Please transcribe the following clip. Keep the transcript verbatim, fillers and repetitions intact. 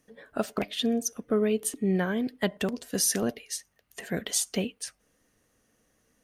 of Corrections operates nine adult facilities throughout the state.